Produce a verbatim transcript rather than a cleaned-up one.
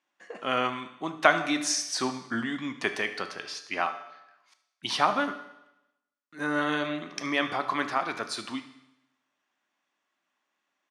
Ähm, und dann geht's zum Lügendetektortest. Ja, ich habe ähm, mir ein paar Kommentare dazu